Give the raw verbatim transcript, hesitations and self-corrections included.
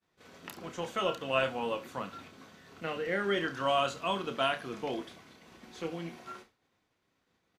which will fill up the live well up front. Now the aerator draws out of the back of the boat, so when